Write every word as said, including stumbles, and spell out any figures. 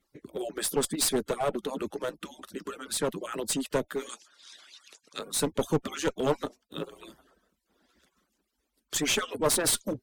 o mistrovství světa do toho dokumentu, který budeme vysílat o Vánocích, tak jsem pochopil, že on přišel vlastně s